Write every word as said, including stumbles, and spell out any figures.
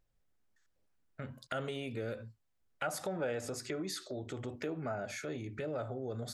Amiga, as conversas que eu escuto do teu macho aí pela rua não